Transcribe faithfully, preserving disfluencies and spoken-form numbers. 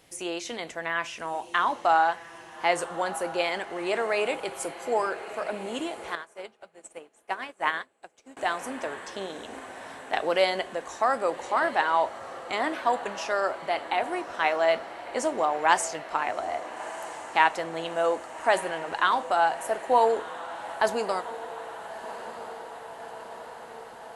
Association International, ALPA, has once again reiterated its support for immediate passage of the Safe Skies Act of two thousand thirteen that would end the cargo carve-out and help ensure that every pilot is a well-rested pilot. Captain Lee Moak, president of ALPA, said, quote, as we learn